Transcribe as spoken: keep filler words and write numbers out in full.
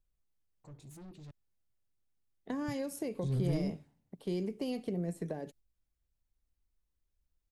Ah, eu sei qual Já que viu? é. Aquele tem aqui na minha cidade.